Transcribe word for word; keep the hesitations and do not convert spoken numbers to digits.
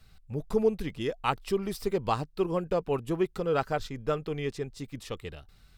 মুখ্যমন্ত্রীকে আটচল্লিশ থেকে বাহাত্তর ঘণ্টা পর্যবেক্ষণে রাখার সিদ্ধান্ত নিয়েছেন চিকিৎসকেরা।